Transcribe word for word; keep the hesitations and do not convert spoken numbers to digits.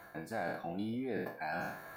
在同一月台岸